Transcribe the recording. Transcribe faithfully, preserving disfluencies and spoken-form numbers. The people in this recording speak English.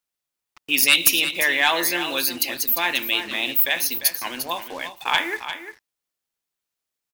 His anti-imperialism was intensified and made manifest in his Commonwealth or Empire.